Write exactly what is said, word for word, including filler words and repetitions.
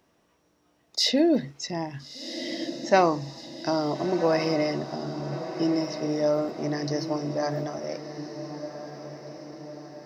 Phew, child. So, uh, I'm going to go ahead and um, end this video, and I just wanted y'all to know that